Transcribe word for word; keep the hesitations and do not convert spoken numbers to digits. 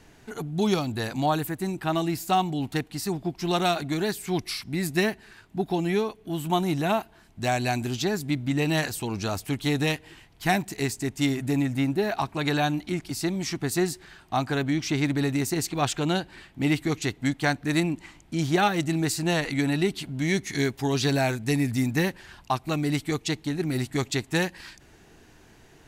bu yönde. Muhalefetin Kanal İstanbul tepkisi hukukçulara göre suç. Biz de bu konuyu uzmanıyla değerlendireceğiz. Bir bilene soracağız. Türkiye'de kent estetiği denildiğinde akla gelen ilk isim şüphesiz Ankara Büyükşehir Belediyesi eski başkanı Melih Gökçek. Büyük kentlerin ihya edilmesine yönelik büyük e, projeler denildiğinde akla Melih Gökçek gelir. Melih Gökçek de